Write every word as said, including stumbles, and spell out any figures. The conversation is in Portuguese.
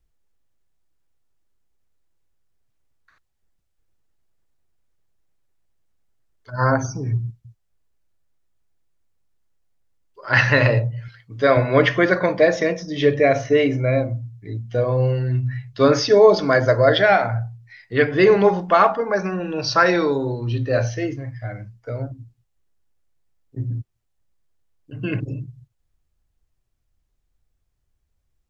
Ah, sim. É. Então, um monte de coisa acontece antes do G T A seis, né? Então, tô ansioso, mas agora já, já veio um novo papo, mas não, não sai o G T A seis, né, cara? Então,